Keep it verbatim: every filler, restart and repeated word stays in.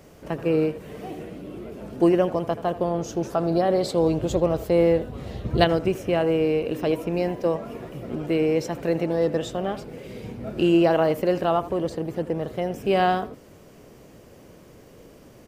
Hasta que pudieron contactar con sus familiares o incluso conocer la noticia del fallecimiento de esas treinta y nueve personas, y agradecer el trabajo de los servicios de emergencia.